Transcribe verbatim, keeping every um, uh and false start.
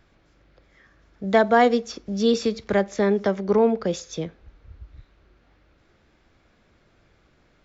добавить десять процентов громкости